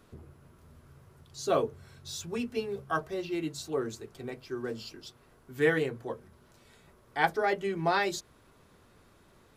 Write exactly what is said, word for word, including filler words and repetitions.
So, sweeping arpeggiated slurs that connect your registers, very important. After I do my